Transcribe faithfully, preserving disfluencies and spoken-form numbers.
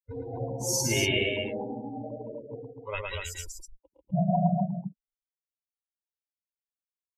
see what I missed.